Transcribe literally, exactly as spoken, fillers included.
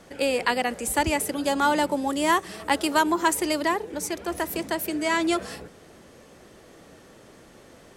Eh, a garantizar y a hacer un llamado a la comunidad a que vamos a celebrar, ¿no es cierto?, esta fiesta de fin de año.